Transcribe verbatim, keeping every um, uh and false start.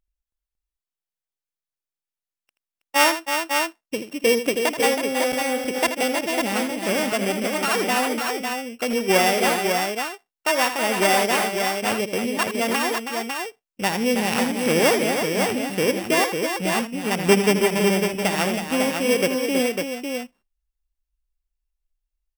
Thì thì thì tất nhiên thì thì tất nhiên nó sẽ nhận sẽ còn định nó nói gì đâu, coi như về đó, về đó, có qua có lại về đó, về đó, về tự nhiên ra nói, ra nói, là như là anh sửa, sửa, sửa chết, làm đừng đừng đừng đừng đừng cạo kia kia được kia được kia.